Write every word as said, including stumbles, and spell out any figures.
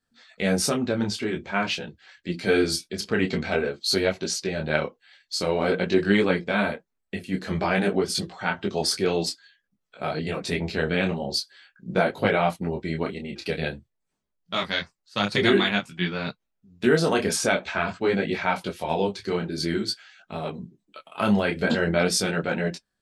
and some demonstrated passion because it's pretty competitive. So you have to stand out. So a, a degree like that, if you combine it with some practical skills, uh, you know, taking care of animals, that quite often will be what you need to get in. Okay. So I think so there, I might have to do that. There isn't like a set pathway that you have to follow to go into zoos. Um, unlike veterinary medicine or veterinary